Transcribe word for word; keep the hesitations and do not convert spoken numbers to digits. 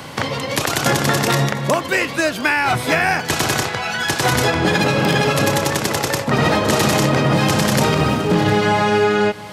For business, Mouse, yeah?